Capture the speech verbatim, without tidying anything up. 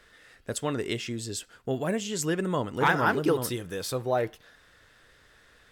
That's one of the issues is, well, why don't you just live in the moment? Live in the moment, I'm guilty of this, of like,